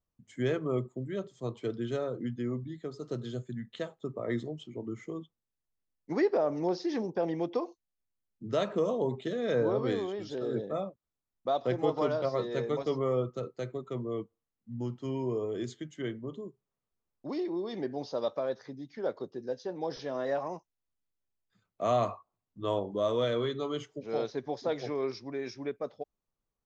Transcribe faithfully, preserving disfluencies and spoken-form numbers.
Tu aimes euh, conduire? Enfin, tu as déjà eu des hobbies comme ça? Tu as déjà fait du kart, par exemple, ce genre de choses? Oui, bah, moi aussi, j'ai mon permis moto. D'accord, ok. Oui, Ah, oui, mais oui, je oui, ne savais j'ai. pas. Bah, T'as après, moi, quoi comme, voilà, para- t'as c'est. quoi Moi, comme, euh, t'as, t'as quoi comme euh, moto? euh, Est-ce que tu as une moto? oui, oui, oui, mais bon, ça va paraître ridicule à côté de la tienne. Moi, j'ai un R un. Ah, non, bah ouais, oui, non, mais je Je, comprends. c'est pour Je ça que comprends. je, je voulais, je voulais pas trop.